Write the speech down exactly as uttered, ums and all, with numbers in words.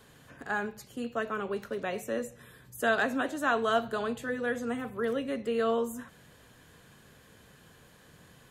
um, to keep like on a weekly basis. So as much as I love going to Rulers, and they have really good deals,